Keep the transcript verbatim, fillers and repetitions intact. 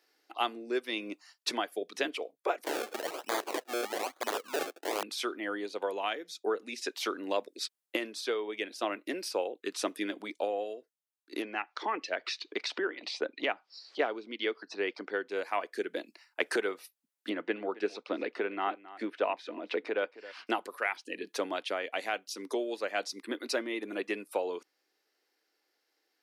I'm living to my full potential. But in certain areas of our lives, or at least at certain levels. And so, again, it's not an insult. It's something that we all, in that context, experience. That, yeah, yeah, I was mediocre today compared to how I could have been. I could have, you know, been more disciplined. I could have not goofed off so much. I could have not procrastinated so much. I, I had some goals. I had some commitments I made, and then I didn't follow